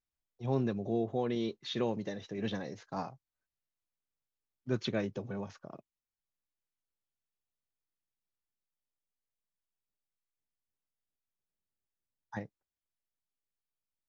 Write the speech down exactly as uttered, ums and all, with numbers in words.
日本でも合法にしろみたいな人いるじゃないですか。どっちがいいと思いますか？はい。